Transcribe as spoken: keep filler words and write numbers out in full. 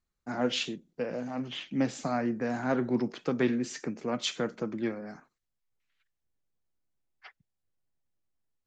Her şeyde, her mesaide, her grupta belli sıkıntılar çıkartabiliyor ya.